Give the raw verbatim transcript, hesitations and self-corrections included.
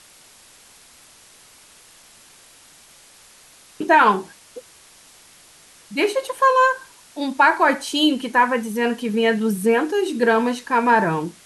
Então, deixa eu te falar. Um pacotinho que tava dizendo que vinha duzentas gramas de camarão.